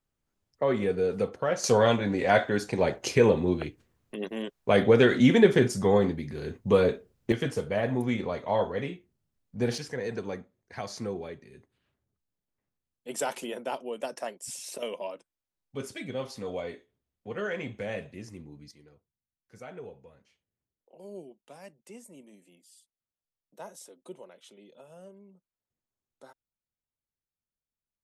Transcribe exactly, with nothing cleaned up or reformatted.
Oh yeah, the the press surrounding the actors can like kill a movie. Hmm. Like whether even if it's going to be good, but if it's a bad movie like already, then it's just gonna end up like how Snow White did. Exactly, and that would that tanked so hard. But speaking of Snow White, what are any bad Disney movies you know? Because I know a bunch. Oh, bad Disney movies. That's a good one, actually. Um,